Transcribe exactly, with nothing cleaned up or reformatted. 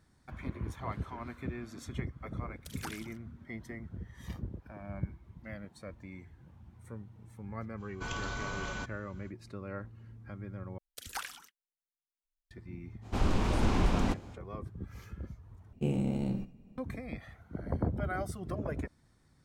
a painting is how iconic it is. It's such an iconic Canadian painting. Um, man, it's at the, from from my memory, it was Art Gallery, Ontario. Maybe it's still there. I haven't been there in a while. To the, which I love. Okay, but I also don't like it.